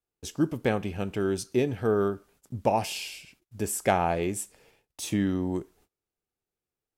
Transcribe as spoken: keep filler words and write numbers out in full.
this group of bounty hunters in her Bosch disguise to